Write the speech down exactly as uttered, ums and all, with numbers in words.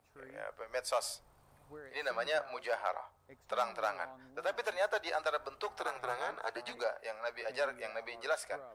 ya, medsos. Ini namanya mujaharah, terang-terangan. Tetapi ternyata di antara bentuk terang-terangan ada juga yang Nabi ajar, yang Nabi jelaskan.